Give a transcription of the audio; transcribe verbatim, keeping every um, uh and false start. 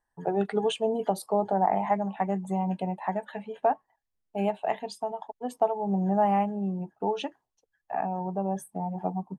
ما بيطلبوش مني تاسكات ولا اي حاجه من الحاجات دي، يعني كانت حاجات خفيفه. هي في اخر سنه خالص طلبوا مننا يعني بروجكت، وده بس يعني فما